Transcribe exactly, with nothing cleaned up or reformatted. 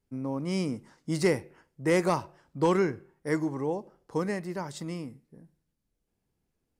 노니 이제 내가 너를 애굽으로 보내리라 하시니